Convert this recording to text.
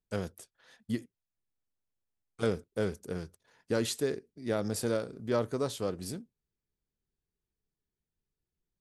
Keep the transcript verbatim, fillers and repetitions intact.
Evet. Y- Evet, evet, evet. Ya işte ya mesela bir arkadaş var bizim.